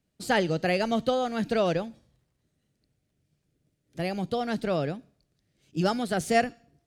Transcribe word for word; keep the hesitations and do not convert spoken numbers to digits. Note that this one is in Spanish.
algo, traigamos todo nuestro oro, traigamos todo nuestro oro y vamos a hacer